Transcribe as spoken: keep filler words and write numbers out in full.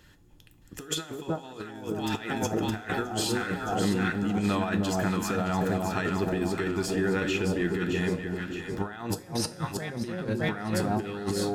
Thursday Night Football is the Titans and the Packers. Um, even though I just kind of said I don't think the Titans will be as good this year, that should be a good game. Browns, Browns, Browns and Bills.